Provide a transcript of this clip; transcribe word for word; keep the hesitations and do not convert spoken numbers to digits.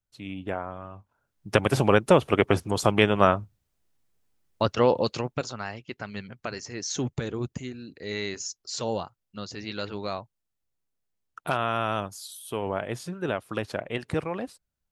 y ya te metes en momentos porque pues no están viendo nada. Otro, otro personaje que también me parece súper útil es Sova. No sé si lo has jugado. Ah, Soba, ese es el de la flecha. ¿El qué rol es?